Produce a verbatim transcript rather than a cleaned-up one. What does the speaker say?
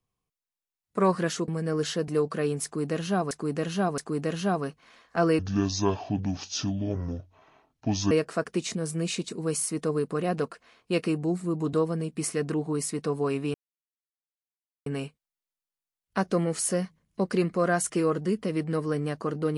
Програш у мене не лише для української держави, держави, держави, але й для Заходу в цілому, поза як фактично знищить увесь світовий порядок, який був вибудований після Другої світової війни. А тому все, окрім поразки Орди та відновлення кордонів